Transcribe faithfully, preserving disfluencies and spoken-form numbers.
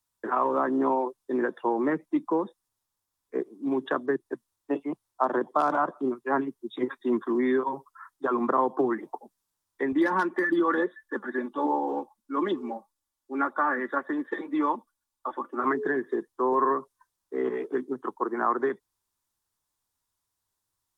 dejado daños en electrodomésticos, eh, muchas veces a reparar y nos dejan inclusive sin fluido de alumbrado público. En días anteriores se presentó lo mismo. Una caja de esas se incendió, afortunadamente en el sector, eh, el, nuestro coordinador de